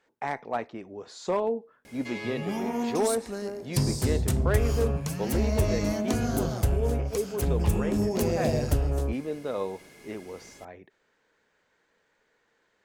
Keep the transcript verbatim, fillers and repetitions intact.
act like it was so. You begin to rejoice. You begin to praise him, believing that he was fully able to bring it to pass, even though it was sight